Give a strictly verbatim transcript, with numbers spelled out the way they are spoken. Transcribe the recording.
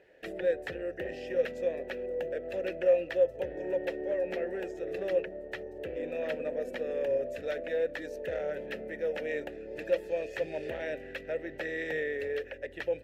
Later this shorter, I put it down, go buckle up upon my wrist alone. You know I will never stop till I get this cash, bigger wins, bigger funds on my mind every day. I keep on